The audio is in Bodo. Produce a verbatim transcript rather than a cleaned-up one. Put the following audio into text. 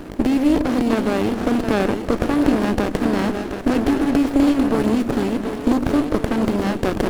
देवी अहिल्याबाई होलकर पख्रांदिंगा गाथाना मध्य प्रदेशनि बयनिख्रुइ मुखुब पख्रांदिंगा गाथा।